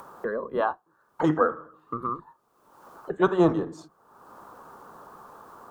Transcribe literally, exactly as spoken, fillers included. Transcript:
Material, yeah. Paper. Mm-hmm. If you're the Indians,